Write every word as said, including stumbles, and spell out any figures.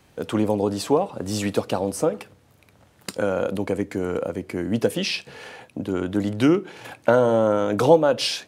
tous les vendredis soirs à dix-huit heures quarante-cinq, euh, donc avec, euh, avec huit affiches de, de Ligue deux. Un grand match